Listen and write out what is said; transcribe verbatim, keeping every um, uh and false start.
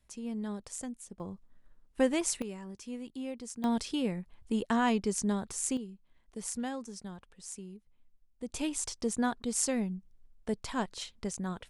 and not sensible. For this reality the ear does not hear, the eye does not see, the smell does not perceive, the taste does not discern, the touch does not